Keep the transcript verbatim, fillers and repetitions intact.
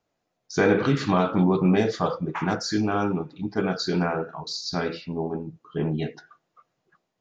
Seine Briefmarken wurden mehrfach mit nationalen und internationalen Auszeichnungen prämiert.